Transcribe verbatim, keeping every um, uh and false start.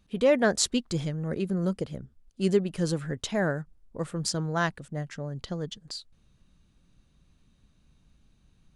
He dared not speak to him nor even look at him, either because of her terror or from some lack of natural intelligence.